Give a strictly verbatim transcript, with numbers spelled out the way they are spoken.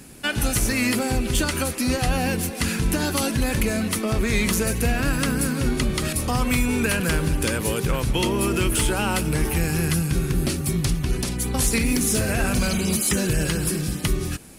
Mert a szívem csak a tiéd, te vagy nekem a végzetem, a mindenem, te vagy a boldogság nekem. Az én szerelmem úgy szeret,